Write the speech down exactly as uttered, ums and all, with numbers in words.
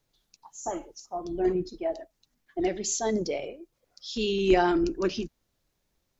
site. It's called Learning Together. And every Sunday, he, um, what he